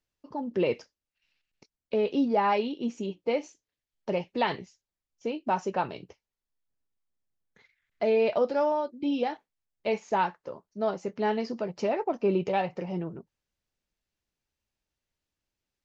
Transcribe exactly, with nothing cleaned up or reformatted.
completo. Eh, y ya ahí hiciste tres planes, ¿sí? Básicamente. Eh, otro día, exacto. No, ese plan es súper chévere porque literal es tres en uno.